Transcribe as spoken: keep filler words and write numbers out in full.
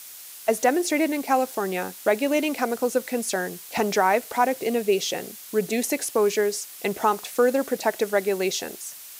As demonstrated in California, regulating chemicals of concern can drive product innovation, reduce exposures, and prompt further protective regulations.